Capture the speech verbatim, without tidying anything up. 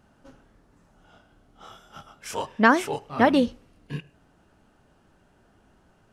Nói, nói đi.